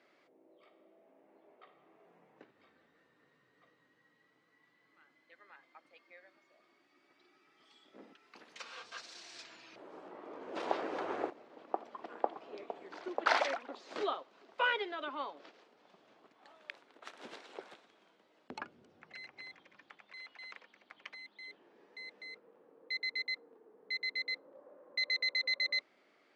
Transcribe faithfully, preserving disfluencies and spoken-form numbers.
Never mind. I'll take care of it myself. I don't care if you're stupid or slow. Find another home.